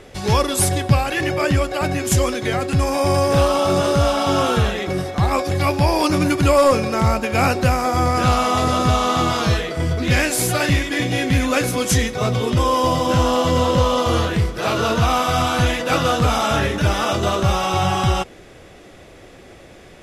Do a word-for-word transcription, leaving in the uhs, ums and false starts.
Горский парень поет, а девчонки одной. А в кого он влюблен, отгадай. Вместо имени милой звучит под луной. Да-ла-лай, да-ла-лай, да-ла-лай.